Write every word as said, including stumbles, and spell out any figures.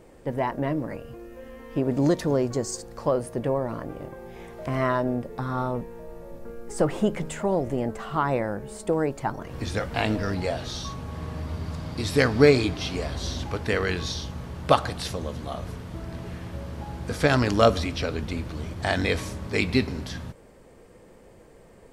of that memory. He would literally just close the door on you. And uh, so he controlled the entire storytelling. Is there anger? Yes. Is there rage? Yes. But there is buckets full of love. The family loves each other deeply, and if they didn't,